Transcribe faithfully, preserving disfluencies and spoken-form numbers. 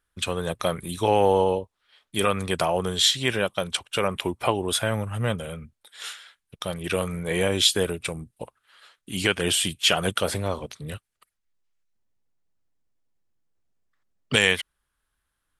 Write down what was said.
저는 약간 이거, 이런 게 나오는 시기를 약간 적절한 돌파구로 사용을 하면은 약간 이런 에이아이 시대를 좀 어, 이겨낼 수 있지 않을까 생각하거든요. 네,